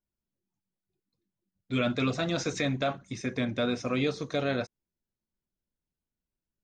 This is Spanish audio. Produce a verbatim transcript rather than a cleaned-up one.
Durante los años sesenta y setenta desarrolló su carrera